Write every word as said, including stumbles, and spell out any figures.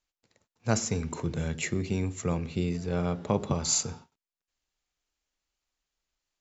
Nothing could chill him from his purpose.